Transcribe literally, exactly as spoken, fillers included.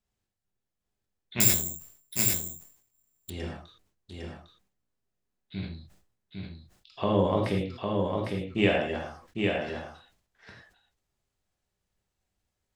Mhm. Mhm. Yeah. Yeah. Mm. Mm. Oh, okay. Oh, okay. Yeah, yeah. Yeah, yeah.